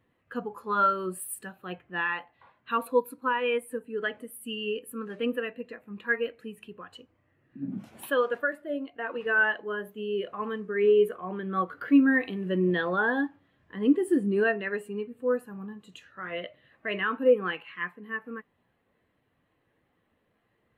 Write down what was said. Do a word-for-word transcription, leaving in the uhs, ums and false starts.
a couple clothes, stuff like that. Household supplies. So if you would like to see some of the things that I picked up from Target, please keep watching. So the first thing that we got was the Almond Breeze Almond Milk Creamer in vanilla. I think this is new. I've never seen it before, so I wanted to try it. Right now I'm putting like half and half in my...